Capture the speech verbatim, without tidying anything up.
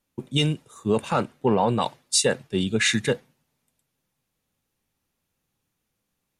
因河畔不老脑县的一个市镇。